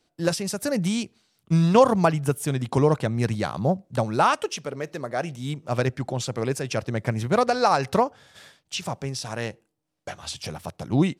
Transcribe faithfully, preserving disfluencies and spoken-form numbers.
la sensazione di normalizzazione di coloro che ammiriamo, da un lato ci permette magari di avere più consapevolezza di certi meccanismi, però dall'altro ci fa pensare, beh, ma se ce l'ha fatta lui,